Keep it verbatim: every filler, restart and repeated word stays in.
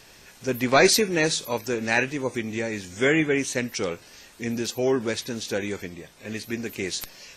The divisiveness of the narrative of India is very, very central in this whole Western study of India, and it's been the case.